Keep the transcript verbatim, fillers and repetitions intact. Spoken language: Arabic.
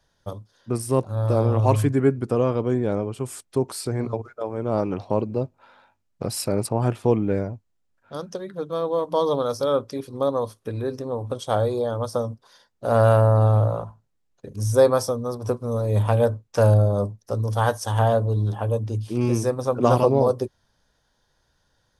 بالظبط، يعني الحوار فيه آه ديبيت بطريقة غبية، يعني بشوف توكس هنا مم. وهنا وهنا عن الحوار ده. بس يعني صباح الفل يعني. انت بيجي في دماغك بقى معظم الاسئله اللي بتيجي في دماغنا في بالليل دي ما بتكونش حقيقيه، يعني مثلا آه ازاي مثلا الناس بتبني حاجات، آه ناطحات سحاب، الحاجات دي امم ازاي مثلا بتاخد الأهرامات. مواد.